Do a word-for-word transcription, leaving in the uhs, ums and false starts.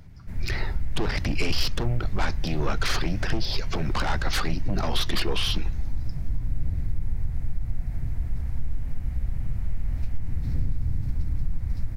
Durch die Ächtung war Georg Friedrich vom Prager Frieden ausgeschlossen.